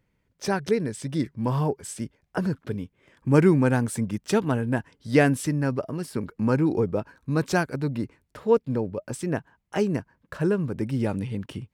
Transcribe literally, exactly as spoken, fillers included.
ꯆꯥꯛꯂꯦꯟ ꯑꯁꯤꯒꯤ ꯃꯍꯥꯎ ꯑꯁꯤ ꯑꯉꯛꯄꯅꯤ; ꯃꯔꯨ-ꯃꯔꯥꯡꯁꯤꯡꯒꯤ ꯆꯞ ꯃꯥꯟꯅꯅ ꯌꯥꯟꯁꯤꯟꯅꯕ ꯑꯃꯁꯨꯡ ꯃꯔꯨꯑꯣꯏꯕ ꯃꯆꯥꯛ ꯑꯗꯨꯒꯤ ꯊꯣꯠ ꯅꯧꯕ ꯑꯁꯤꯅ ꯑꯩꯅ ꯈꯜꯂꯝꯕꯗꯒꯤ ꯌꯥꯝꯅ ꯍꯦꯟꯈꯤ꯫